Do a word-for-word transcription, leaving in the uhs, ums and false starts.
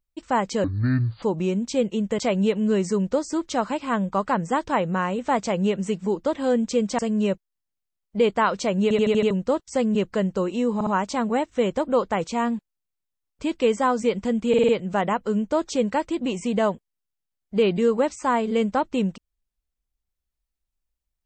và trở nên phổ biến trên Internet. Trải nghiệm người dùng tốt giúp cho khách hàng có cảm giác thoải mái và trải nghiệm dịch vụ tốt hơn trên trang doanh nghiệp. Để tạo trải nghiệm dùng tốt, doanh nghiệp cần tối ưu hóa trang web về tốc độ tải trang, thiết kế giao diện thân thiện và đáp ứng tốt trên các thiết bị di động. Để đưa website lên top tìm kiếm